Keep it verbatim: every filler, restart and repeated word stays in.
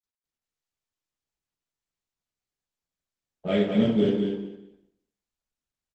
Hayır, bana göre